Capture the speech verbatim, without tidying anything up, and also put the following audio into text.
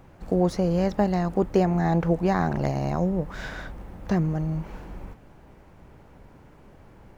กูเซเยสไปแล้วกูเตรียมงานทุกอย่างแล้วแต่มัน